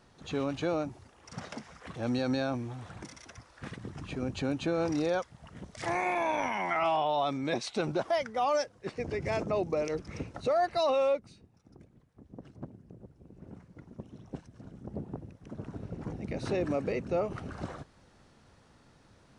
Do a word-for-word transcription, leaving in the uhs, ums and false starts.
Chewing, chewing. Yum, yum, yum. Chewing, chewing, chewing. Yep. Oh, I missed him. Daggone it. They got no better. Circle hooks. I think I saved my bait though.